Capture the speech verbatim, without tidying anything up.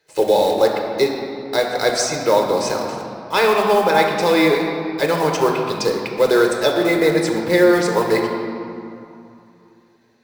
football. Like, it, I've, I've seen it all go south. I own a home, and I can tell you, I know how much work it can take, whether it's everyday maintenance and repairs or making